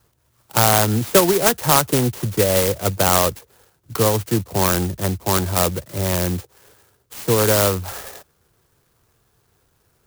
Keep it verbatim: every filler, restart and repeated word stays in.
Um, so we are talking today about Girls Do Porn and Pornhub and sort of